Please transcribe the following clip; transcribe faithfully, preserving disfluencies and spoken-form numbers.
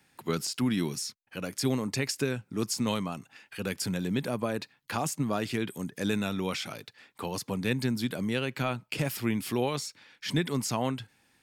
Quirtz Studios. Redaktion und Texte Lutz Neumann. Redaktionelle Mitarbeit Carsten Weichelt und Elena Lorscheid. Korrespondentin Südamerika Catherine Flores. Schnitt und Sound